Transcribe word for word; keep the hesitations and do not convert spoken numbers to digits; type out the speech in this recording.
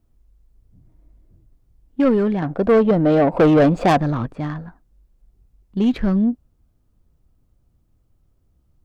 又有两个多月没有回原下的老家了，离城